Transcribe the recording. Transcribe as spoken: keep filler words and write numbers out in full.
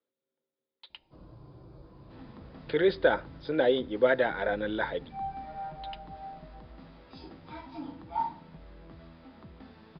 Kirista suna yin ibada a ranar Lahadi.